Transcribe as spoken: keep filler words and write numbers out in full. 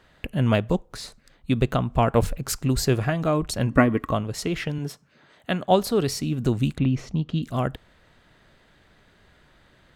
and my books. You become part of exclusive hangouts and private conversations, and also receive the weekly Sneaky Art